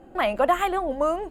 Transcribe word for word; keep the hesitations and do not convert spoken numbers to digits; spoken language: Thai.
ไหนก็ได้เรื่องของมึง